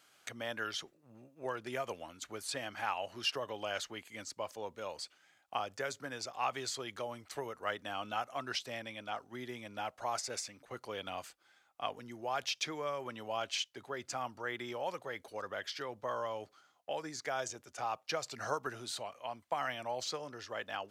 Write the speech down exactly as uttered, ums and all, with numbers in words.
Commanders were the other ones with Sam Howell, who struggled last week against the Buffalo Bills. Uh, Desmond is obviously going through it right now, not understanding and not reading and not processing quickly enough. Uh, when you watch Tua, when you watch the great Tom Brady, all the great quarterbacks, Joe Burrow, all these guys at the top, Justin Herbert, who's on firing on all cylinders right now,